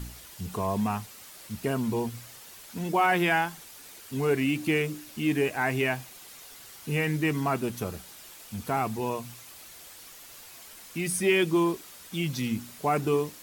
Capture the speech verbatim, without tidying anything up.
nke ọma. Nke mbụ, ngwaahịa nwere ike ire ahịa ihe ndị mmadụ chọrọ. Nke abụọ, isi ego iji kwado